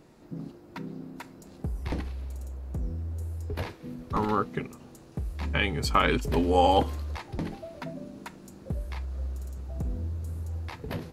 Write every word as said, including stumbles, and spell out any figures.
Armor can hang as high as the wall.